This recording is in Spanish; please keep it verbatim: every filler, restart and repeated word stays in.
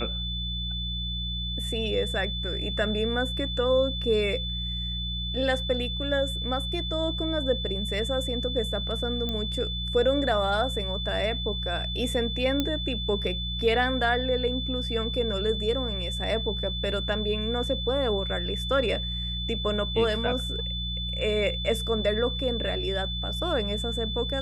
Sí, exacto. Y también más que todo que las películas, más que todo con las de princesas, siento que está pasando mucho, fueron grabadas en otra época y se entiende tipo que quieran darle la inclusión que no les dieron en esa época, pero también no se puede borrar la historia. Tipo, no podemos Exacto. eh, esconder lo que en realidad pasó en esas épocas.